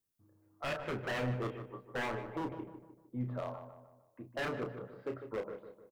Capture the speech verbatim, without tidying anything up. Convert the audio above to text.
Arthur Van Bishop was born in Hinckley, Utah, the eldest of six brothers.